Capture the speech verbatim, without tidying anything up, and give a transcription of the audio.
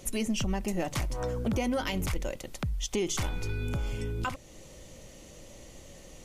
Wesen schon mal gehört hat und der nur eins bedeutet: Stillstand. Aber